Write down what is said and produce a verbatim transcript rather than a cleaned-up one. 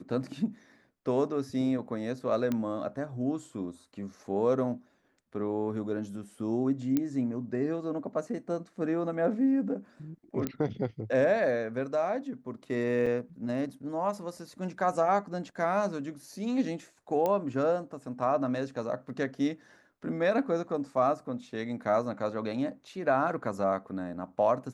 Tanto que todo, assim, eu conheço alemão, até russos que foram pro Rio Grande do Sul e dizem, meu Deus, eu nunca passei tanto frio na minha vida. Por- É, é verdade, porque, né, diz, nossa, vocês ficam de casaco dentro de casa. Eu digo, sim, a gente ficou, janta, sentado na mesa de casaco, porque aqui, a primeira coisa que tu faz quando chega em casa, na casa de alguém, é tirar o casaco, né? Na porta